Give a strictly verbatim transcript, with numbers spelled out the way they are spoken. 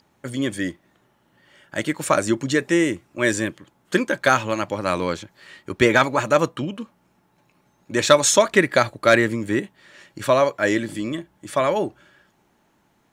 eu vinha ver. Aí o que, que eu fazia? Eu podia ter, um exemplo, trinta carros lá na porta da loja. Eu pegava, guardava tudo, deixava só aquele carro que o cara ia vir ver, e falava, aí ele vinha e falava, ô,